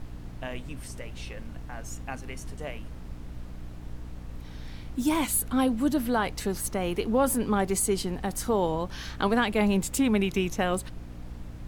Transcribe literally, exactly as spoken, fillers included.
uh, youth station as as it is today. Yes, I would have liked to have stayed. It wasn't my decision at all. And without going into too many details,